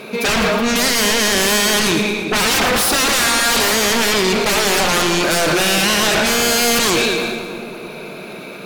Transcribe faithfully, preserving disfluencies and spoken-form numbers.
وأرسل عليهم طيرا أبابيل